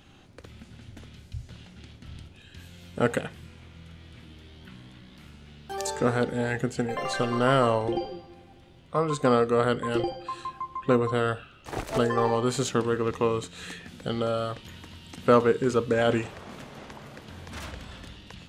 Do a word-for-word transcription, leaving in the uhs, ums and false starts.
Okay. Let's go ahead and continue. So now, I'm just gonna go ahead and play with her like normal. This is her regular clothes, and uh, Velvet is a baddie.